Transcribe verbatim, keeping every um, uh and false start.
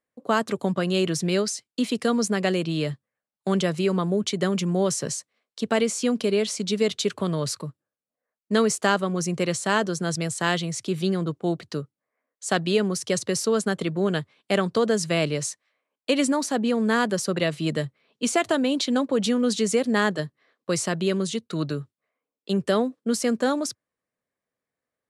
quatro companheiros meus e ficamos na galeria, onde havia uma multidão de moças que pareciam querer se divertir conosco. Não estávamos interessados nas mensagens que vinham do púlpito. Sabíamos que as pessoas na tribuna eram todas velhas. Eles não sabiam nada sobre a vida e certamente não podiam nos dizer nada, pois sabíamos de tudo. Então, nos sentamos